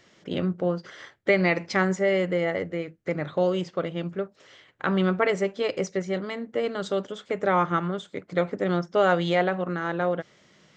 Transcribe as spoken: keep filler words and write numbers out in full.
tiempos, tener chance de, de- de tener hobbies, por ejemplo. A mí me parece que especialmente nosotros que trabajamos, que creo que tenemos todavía la jornada laboral